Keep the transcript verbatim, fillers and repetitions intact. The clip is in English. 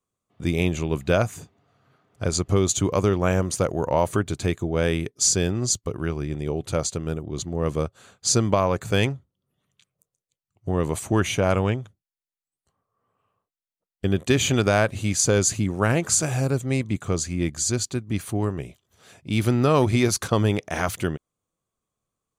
the angel of death, as opposed to other lambs that were offered to take away sins, but really in the Old Testament it was more of a symbolic thing, more of a foreshadowing. In addition to that, he says, he ranks ahead of me because he existed before me, even though he is coming after me.